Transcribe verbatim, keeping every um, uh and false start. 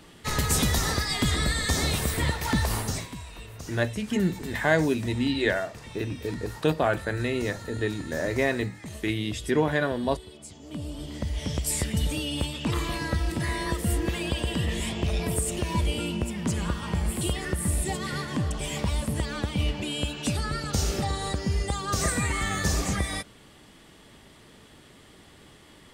ما تيجي نحاول نبيع القطع الفنية اللي الأجانب بيشتروها هنا من مصر.